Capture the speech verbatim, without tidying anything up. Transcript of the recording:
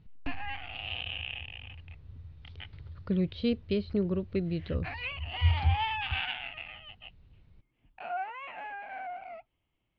Включи песню группы Битлз.